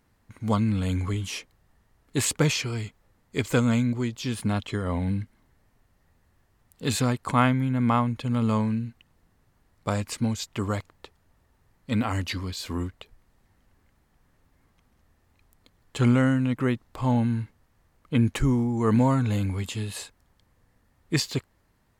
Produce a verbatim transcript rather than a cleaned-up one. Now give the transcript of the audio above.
one language, especially if the language is not your own, is like climbing a mountain alone by its most direct and arduous route. To learn a great poem in two or more languages is to